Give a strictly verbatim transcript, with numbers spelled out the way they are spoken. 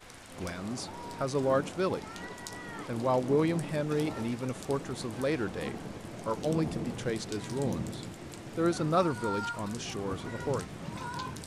Glens has a large village, and while William Henry and even a fortress of later date are only to be traced as ruins, there is another village on the shores of the Horry.